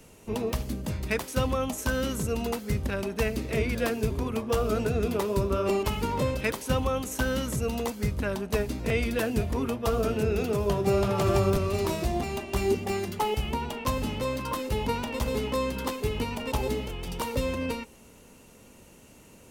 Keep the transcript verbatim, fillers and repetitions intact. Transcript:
Hep zamansız mı biter de eğlen kurbanın olan? Hep zamansız mı biter de eğlen kurbanın olan?